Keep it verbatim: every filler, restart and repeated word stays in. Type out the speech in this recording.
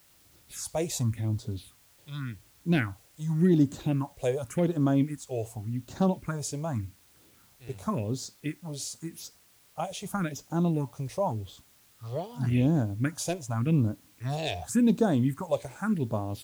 Space Encounters. Mm. Now, you really cannot play it. I tried it in main. It's awful. You cannot play this in main mm. because it was. It's. I actually found out it's analog controls. Right. Yeah, makes sense now, doesn't it? Yeah. Because in the game, you've got like a handlebars